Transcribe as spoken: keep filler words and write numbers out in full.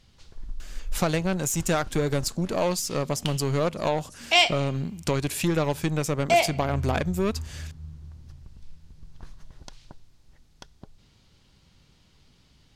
verlängern. Es sieht ja aktuell ganz gut aus, äh, was man so hört auch. Äh. Ähm, deutet viel darauf hin, dass er beim äh. F C Bayern bleiben wird.